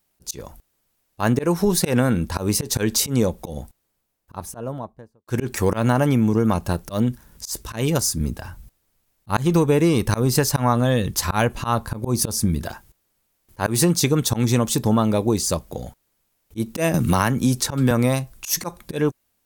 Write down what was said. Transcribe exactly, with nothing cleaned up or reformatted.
반대로 후세는 다윗의 절친이었고 압살롬 앞에서 그를 교란하는 임무를 맡았던 스파이였습니다. 아히도벨이 다윗의 상황을 잘 파악하고 있었습니다. 다윗은 지금 정신없이 도망가고 있었고 이때 만 이천 명의 추격대를